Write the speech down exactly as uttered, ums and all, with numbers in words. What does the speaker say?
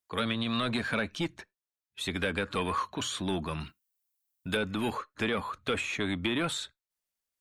Кроме немногих ракит, всегда готовых к услугам, до двух-трех тощих берез,